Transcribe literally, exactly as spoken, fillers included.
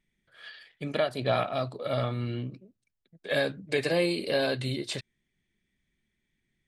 In pratica, eh, ehm, eh, vedrei, eh, di